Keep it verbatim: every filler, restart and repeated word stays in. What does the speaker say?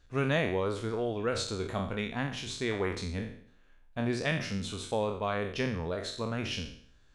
Rene was, with all the rest of the company, anxiously awaiting him, and his entrance was followed by a general exclamation.